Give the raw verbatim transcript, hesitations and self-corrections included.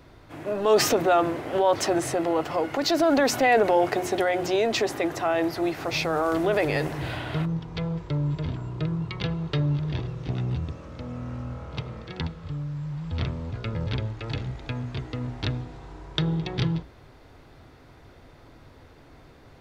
Most of them wanted a symbol of hope, which is understandable considering the interesting times we for sure are living in.